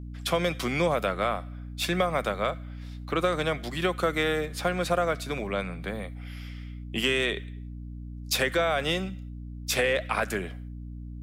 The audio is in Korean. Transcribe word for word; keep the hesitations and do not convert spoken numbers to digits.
처음엔 분노하다가 실망하다가 그러다가 그냥 무기력하게 삶을 살아갈지도 몰랐는데 이게 제가 아닌 제 아들,